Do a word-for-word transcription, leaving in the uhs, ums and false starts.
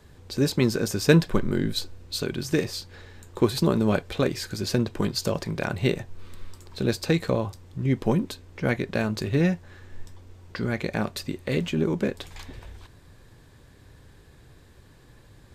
So this means that as the centre point moves, so does this. Of course, it's not in the right place because the centre point is starting down here. So let's take our new point, drag it down to here, drag it out to the edge a little bit,